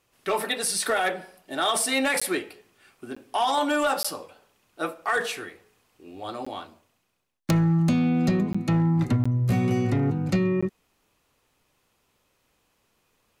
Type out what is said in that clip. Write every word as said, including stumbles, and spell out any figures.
Don't forget to subscribe, and I'll see you next week with an all-new episode of Archery one oh one.